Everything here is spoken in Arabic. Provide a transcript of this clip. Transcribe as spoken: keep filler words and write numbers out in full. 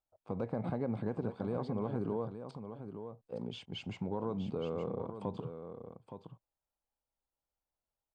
فده كان حاجه من الحاجات اللي فده كان تخليها حاجه اصلا من الواحد الحاجات اللي اللي هو تخليه اصلا الواحد اللي هو مش مش مش مجرد مش مش مش آه، مجرد فتره. آه، فتره.